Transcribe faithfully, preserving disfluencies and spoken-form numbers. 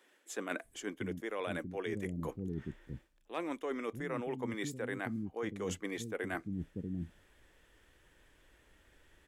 syntynyt virolainen poliitikko. Lang on toiminut Viron ulkoministerinä, oikeusministerinä